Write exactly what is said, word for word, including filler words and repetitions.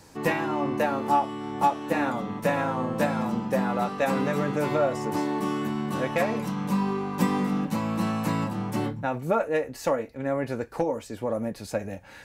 Down, down, up, up, down, down, down, down, up, down, and then we're into the verses. Okay? Now, ver uh, sorry, now we're into the chorus is what I meant to say there.